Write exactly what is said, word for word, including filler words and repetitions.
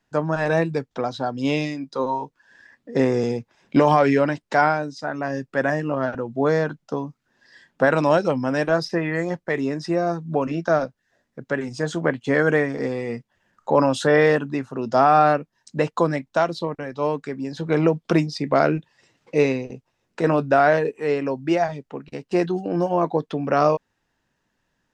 todas maneras el desplazamiento, eh, los aviones cansan, las esperas en los aeropuertos, pero no, de todas maneras se viven experiencias bonitas, experiencias súper chéveres, eh, conocer, disfrutar, desconectar sobre todo, que pienso que es lo principal eh, que nos da eh, los viajes, porque es que tú uno acostumbrado